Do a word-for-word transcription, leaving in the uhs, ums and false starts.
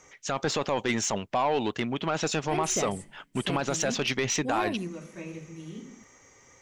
Se uma pessoa talvez em São Paulo, tem muito mais acesso à informação, muito mais acesso à diversidade.